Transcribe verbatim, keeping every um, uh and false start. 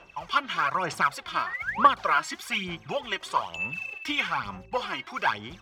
สองพันห้าร้อยสามสิบห้ามาตราสิบสี่วงเล็บสองที่ห้ามบ่ให้ผู้ใด